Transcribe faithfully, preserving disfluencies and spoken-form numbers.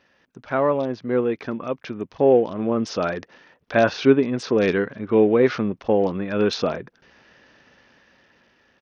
The power lines merely come up to the pole on one side, pass through the insulator, and go away from the pole on the other side.